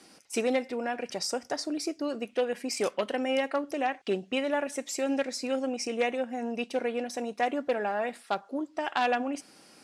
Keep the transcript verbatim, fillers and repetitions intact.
Si bien el tribunal rechazó esta solicitud, dictó de oficio otra medida cautelar que impide la recepción de residuos domiciliarios en dicho relleno sanitario, pero a la vez faculta a la municipalidad